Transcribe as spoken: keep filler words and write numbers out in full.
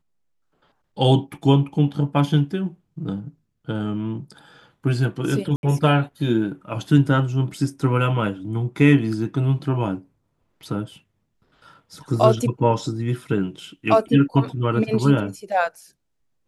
Ou te conto com um derrapagem teu, né? Hum, por exemplo, eu Sim, estou a sim. contar que aos trinta anos não preciso trabalhar mais. Não quer dizer que eu não trabalho, percebes? São Ou coisas tipo, opostas e diferentes. Eu ou tipo quero com continuar a menos trabalhar. intensidade.